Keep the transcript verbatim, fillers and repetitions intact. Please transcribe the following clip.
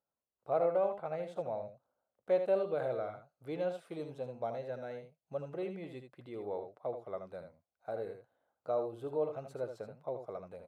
भारताव थानाय समाव पेटेल बहेलआ वीनास फिल्मजों बानायजानाय मोनब्रै मिउजिक भिडिअ'आव फाव खालामदों आरो गाव जुगल हंसराजजों फाव खालामदों।